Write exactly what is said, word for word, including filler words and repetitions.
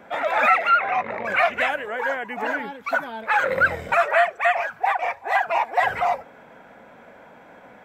She got it right there, I do believe. She got it. She got it.